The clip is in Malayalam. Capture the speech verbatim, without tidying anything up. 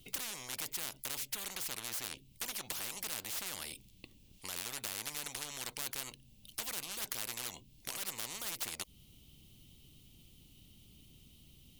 ഇത്രയും മികച്ച റെസ്റ്റോറന്റ് സർവീസിൽ എനിക്ക് ഭയങ്കര അതിശയമായി. നല്ലൊരു ഡൈനിങ് അനുഭവം ഉറപ്പാക്കാൻ അവർ എല്ലാ കാര്യങ്ങളും വളരെ നന്നായി ചെയ്തു.